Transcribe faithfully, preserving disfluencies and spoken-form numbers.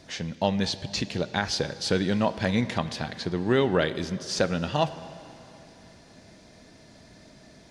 on this particular asset so that you're not paying income tax. So the real rate isn't seven and a half